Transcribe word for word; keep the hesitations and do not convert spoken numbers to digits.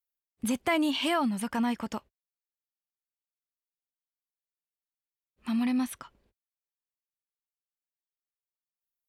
絶対に部屋を覗かないこと。守れますか？